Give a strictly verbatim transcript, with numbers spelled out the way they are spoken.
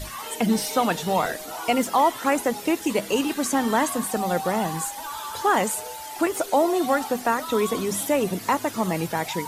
and so much more. And is all priced at fifty to eighty percent less than similar brands. Plus, Quince only works with factories that use safe and ethical manufacturing